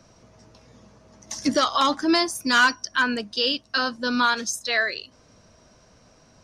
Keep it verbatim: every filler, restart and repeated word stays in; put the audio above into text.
The alchemist knocked on the gate of the monastery.